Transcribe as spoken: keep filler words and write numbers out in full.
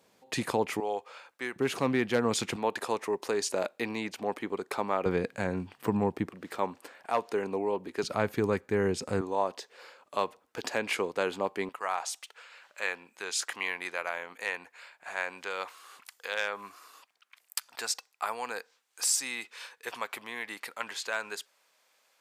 multicultural. British Columbia in general is such a multicultural place that it needs more people to come out of it and for more people to become out there in the world, because I feel like there is a lot of potential that is not being grasped in this community that I am in. And uh, um, just I want to see if my community can understand this